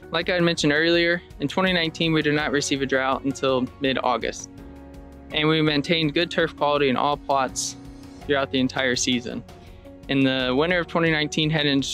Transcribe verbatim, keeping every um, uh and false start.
Like I had mentioned earlier, in twenty nineteen we did not receive a drought until mid-August, and we maintained good turf quality in all plots throughout the entire season. In the winter of twenty nineteen, heading into